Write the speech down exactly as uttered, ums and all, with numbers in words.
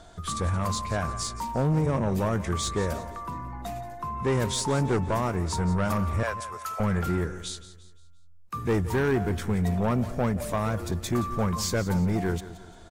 to house cats, only on a larger scale. They have slender bodies and round heads with pointed ears. They vary between one point five to two point seven meters.